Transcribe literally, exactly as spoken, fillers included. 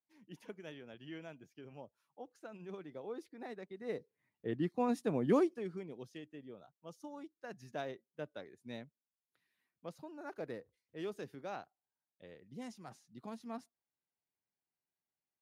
痛くなるような理由なんですけども、奥さんの料理が美味しくないだけで、え離婚しても良いというふうに教えているような、まあ、そういった時代だったわけですね。まあ、そんな中でヨセフが、えー、離縁します、離婚します